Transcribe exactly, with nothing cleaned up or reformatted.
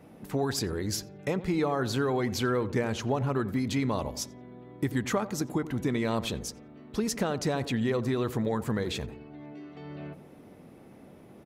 four series, M P R zero eight zero dash one hundred V G models. If your truck is equipped with any options, please contact your Yale dealer for more information.